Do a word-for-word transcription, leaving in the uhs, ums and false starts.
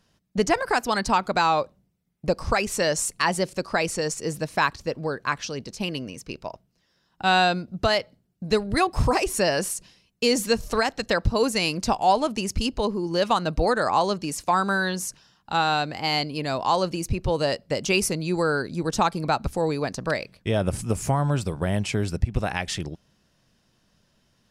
The Democrats want to talk about the crisis as if the crisis is the fact that we're actually detaining these people. Um, but the real crisis is the threat that they're posing to all of these people who live on the border, all of these farmers, um, and, you know, all of these people that that Jason, you were you were talking about before we went to break. Yeah, the the farmers, the ranchers, the people that actually